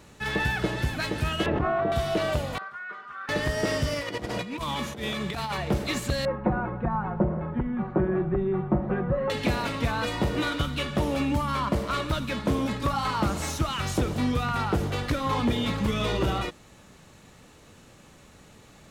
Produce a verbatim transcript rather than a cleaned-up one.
Morphine guy, il se carcasse, U C D, se décarcasse. Ma moquette pour moi, un moquette pour toi. Soir se voit, Comic World là.